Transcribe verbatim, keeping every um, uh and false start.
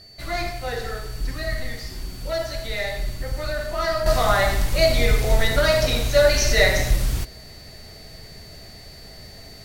Great pleasure to introduce once again, and for their final time in uniform in nineteen seventy-six,